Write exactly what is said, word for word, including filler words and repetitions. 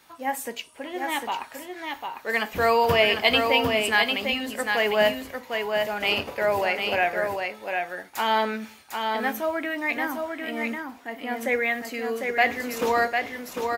Yes, the put it in yes, that box. Put it in that box. We're gonna throw away gonna anything throw away he's not anything gonna use or play with. Use or play with. Donate, throw away, Donate, whatever. Throw away, whatever. Um, um, and that's all we're doing right now. That's all we're doing and right now. My fiance ran to the bedroom store. Bedroom store.